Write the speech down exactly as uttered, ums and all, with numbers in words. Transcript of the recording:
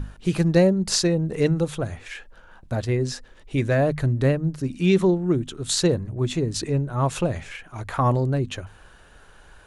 He condemned sin in the flesh, that is, he there condemned the evil root of sin which is in our flesh, our carnal nature.